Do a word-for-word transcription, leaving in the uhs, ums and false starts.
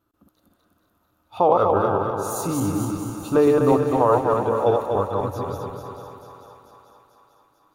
However, scene played no part in the outward consequences.